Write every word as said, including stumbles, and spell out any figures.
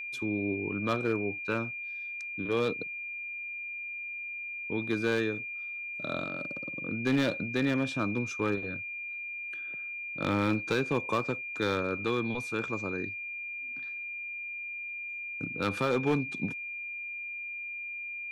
والمغرب وبتاع، اللي هو والجزائر. آه، الدنيا الدنيا ماشية عندهم شوية يعني. آه، انت ايه توقعاتك؟ آه، الدوري المصري يخلص على ايه؟ آه، فرق بونت